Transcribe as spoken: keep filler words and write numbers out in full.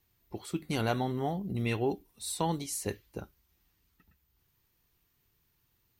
Pour soutenir l'amendement numéro cent dix-sept.